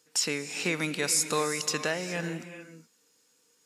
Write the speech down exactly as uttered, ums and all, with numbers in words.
to hearing your story today and